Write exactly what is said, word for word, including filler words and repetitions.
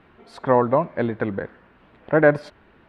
scroll down a little bit. Right, let's